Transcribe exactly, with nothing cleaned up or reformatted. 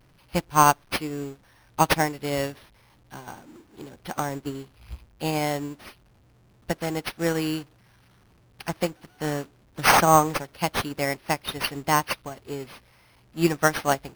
hip-hop to alternative, um, you know, to R and B. And, but then it's really, I think that the, the songs are catchy, they're infectious, and that's what is universal, I think,